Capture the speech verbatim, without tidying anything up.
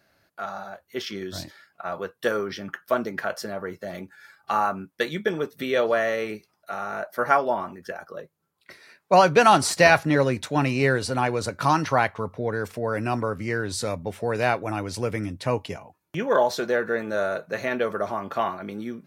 uh, issues right. uh, with Doge and funding cuts and everything. Um, but you've been with V O A uh, for how long exactly? Well, I've been on staff nearly twenty years, and I was a contract reporter for a number of years uh, before that when I was living in Tokyo. You were also there during the, the handover to Hong Kong. I mean, you